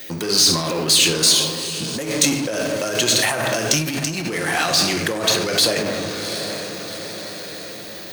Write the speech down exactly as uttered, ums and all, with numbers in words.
The business model was just make D, uh, uh, just have a D V D warehouse, and you would go onto their website and